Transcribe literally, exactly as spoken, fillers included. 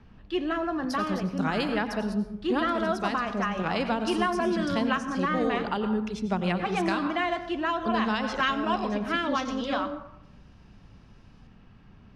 zweitausenddrei, ja, zweitausend, ja, zweitausendzwei, zweitausenddrei war das so ziemlich ein Trend, das Table, alle möglichen Varianten, die es gab. Und dann war ich in einem Fitnessstudio.